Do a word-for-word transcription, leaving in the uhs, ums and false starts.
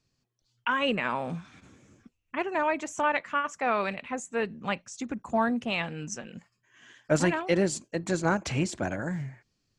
I know. I don't know. I just saw it at Costco and it has the like stupid corn cans and I was I like, know. it is, it does not taste better.